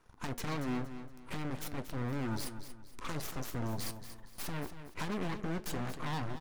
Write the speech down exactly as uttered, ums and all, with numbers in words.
I tell you, I am expecting news, priceless news, so I don't want you to at all.